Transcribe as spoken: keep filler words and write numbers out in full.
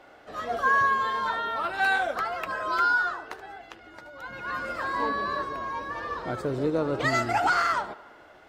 अच्छा, ये का